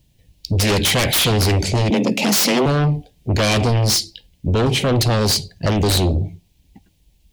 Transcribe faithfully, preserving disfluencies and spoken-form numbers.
The attractions included the casino, gardens, boat rentals, and the zoo.